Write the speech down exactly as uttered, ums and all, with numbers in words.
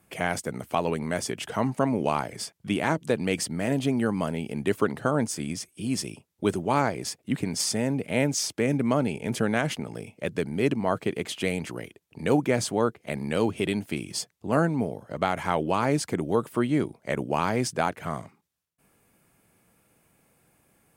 Cast and the following message come from Wise, the app that makes managing your money in different currencies easy. With Wise, you can send and spend money internationally at the mid-market exchange rate. No guesswork and no hidden fees. Learn more about how Wise could work for you at wise dot com.